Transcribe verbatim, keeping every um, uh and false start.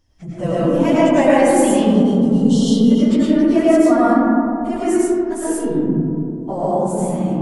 And though he had tried to sing each, the truth against one, there was a scene, all the same.